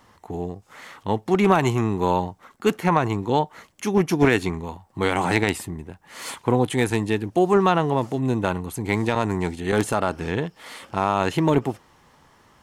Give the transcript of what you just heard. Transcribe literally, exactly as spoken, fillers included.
고, 어, 뿌리만 흰 거, 끝에만 흰 거, 쭈글쭈글해진 거, 뭐 여러 가지가 있습니다. 그런 것 중에서 이제 좀 뽑을 만한 것만 뽑는다는 것은 굉장한 능력이죠. 열사라들. 아, 흰머리 뽑